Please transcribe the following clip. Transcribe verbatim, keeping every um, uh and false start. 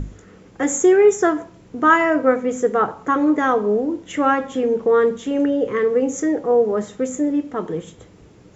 A series of biographies about Tang Da Wu, Chua Gim Guan Jimmy and Winston Oh was recently published.